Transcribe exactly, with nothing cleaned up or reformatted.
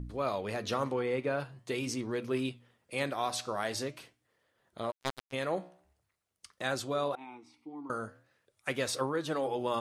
Well, we had John Boyega, Daisy Ridley, and Oscar Isaac uh, on the panel, as well as former, I guess, original alum